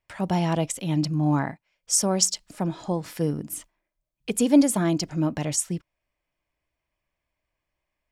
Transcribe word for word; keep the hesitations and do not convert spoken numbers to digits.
probiotics, and more, sourced from whole foods. It's even designed to promote better sleep.